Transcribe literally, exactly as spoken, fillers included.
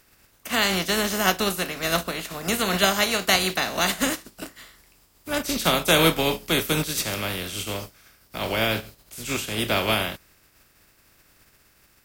看来你真的是他肚子里面的蛔虫，你怎么知道他又贷一百万？那经常在微博被封之前嘛，也是说啊，我要资助谁一百万。